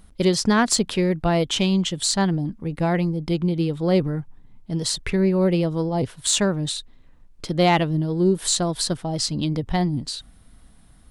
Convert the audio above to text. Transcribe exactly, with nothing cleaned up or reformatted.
It is not secured by a change of sentiment regarding the dignity of labor and the superiority of a life of service to that of an aloof, self-sufficing independence.